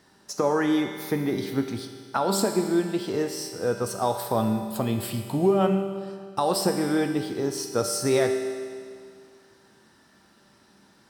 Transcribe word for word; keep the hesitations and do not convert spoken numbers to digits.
Story, finde ich, wirklich außergewöhnlich ist, dass auch von, von den Figuren außergewöhnlich ist, dass sehr